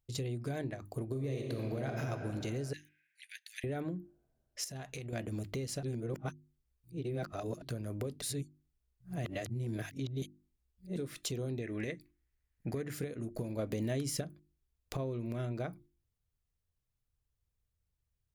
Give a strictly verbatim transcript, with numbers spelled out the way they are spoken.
Ekiro Uganda kuruga obu yayetongora aha Bungereza nibatwariramu Sir Edward Mutesa abo Tono Bots Adanima Idi Joseph Kironde-Rule Godfrey Lukongwa Benaisa Paul Mwanga